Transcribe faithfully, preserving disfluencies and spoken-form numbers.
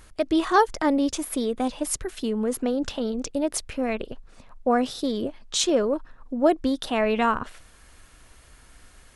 It behoved Undie to see that his perfume was maintained in its purity, or he, Chu, would be carried off.